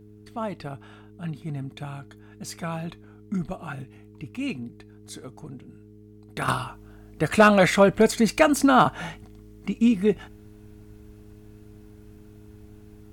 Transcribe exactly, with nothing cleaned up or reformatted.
weiter an jenem Tag. Es galt, überall die Gegend zu erkunden. Da, der Klang erscholl plötzlich ganz nah. Die Igel